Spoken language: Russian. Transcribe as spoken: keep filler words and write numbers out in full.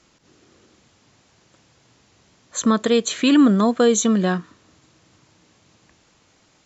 смотреть фильм новая земля